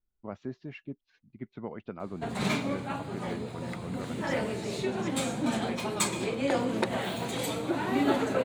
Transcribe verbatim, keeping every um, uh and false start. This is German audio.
rassistisch gibt, die gibt es bei euch dann also nicht, abgesehen von, von